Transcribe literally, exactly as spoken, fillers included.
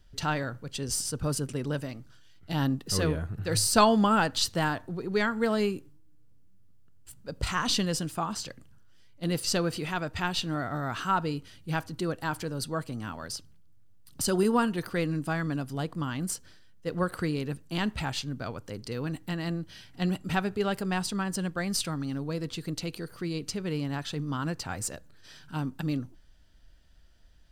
tire, which is supposedly living. And so oh, yeah. there's so much that we, we aren't really, passion isn't fostered. And if so, if you have a passion or, or a hobby, you have to do it after those working hours. So we wanted to create an environment of like minds that were creative and passionate about what they do, and and and and have it be like a masterminds and a brainstorming in a way that you can take your creativity and actually monetize it. Um, I mean,